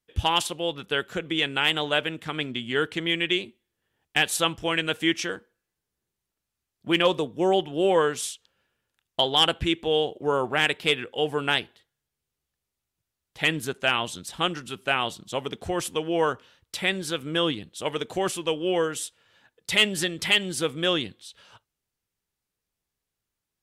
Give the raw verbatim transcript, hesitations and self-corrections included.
possible that there could be a nine eleven coming to your community at some point in the future? We know the world wars, a lot of people were eradicated overnight. Tens of thousands, hundreds of thousands. Over the course of the war, tens of millions. Over the course of the wars, tens and tens of millions.